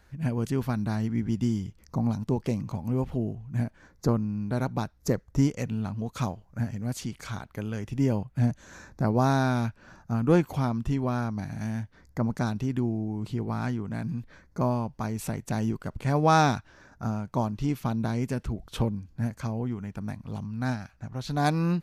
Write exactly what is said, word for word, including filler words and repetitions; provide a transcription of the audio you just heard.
นะฮะ Virgil van Dijk วี วี ดี กองหลังตัวเก่งของลิเวอร์พูลนะฮะจนได้รับบาดเจ็บที่เอ็นหลังหัวเข่านะฮะเห็นว่าฉีกขาดกันเลยทีเดียวนะฮะแต่ว่าด้วยความที่ว่าแหมกรรมการที่ดูคีวาอยู่นั้นก็ไปใส่ใจอยู่กับแค่ว่าก่อนที่ฟันไดค์จะถูกชนนะฮะเขาอยู่ในตำแหน่งล้ำหน้านะเพราะฉะนั้น